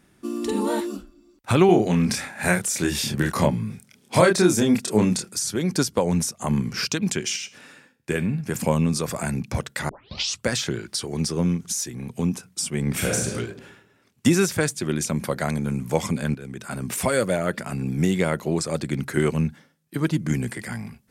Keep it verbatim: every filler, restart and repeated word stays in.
Hallo und herzlich willkommen. Heute singt und swingt es bei uns am Stimmtisch, denn wir freuen uns auf einen Podcast-Special zu unserem Sing- und Swing-Festival. Dieses Festival ist am vergangenen Wochenende mit einem Feuerwerk an mega großartigen Chören über die Bühne gegangen.